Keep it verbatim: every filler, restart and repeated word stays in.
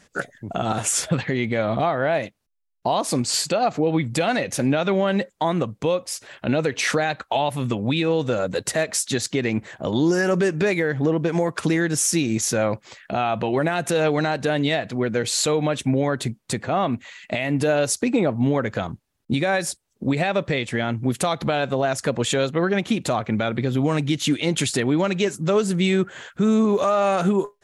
Uh, so there you go. All right. Awesome stuff. Well, we've done it. Another one on the books, another track off of the wheel, the the text just getting a little bit bigger, a little bit more clear to see. So, uh, but we're not uh, we're not done yet. Where there's so much more to, to come. And uh, speaking of more to come, you guys, we have a Patreon. We've talked about it the last couple of shows, but we're going to keep talking about it because we want to get you interested. We want to get those of you who uh, who